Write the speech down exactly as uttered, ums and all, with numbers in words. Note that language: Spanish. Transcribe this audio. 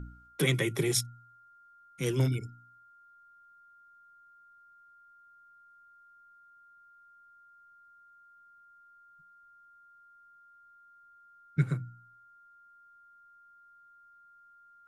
treinta y tres, el número.